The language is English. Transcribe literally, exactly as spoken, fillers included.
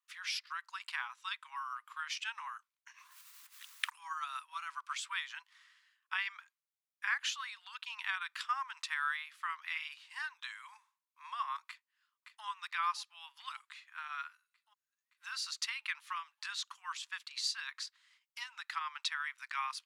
if you're strictly Catholic or Christian or or uh, whatever persuasion, I'm actually looking at a commentary from a Hindu monk on the Gospel of Luke. Uh, this is taken from Discourse fifty-six in the commentary of the Gospel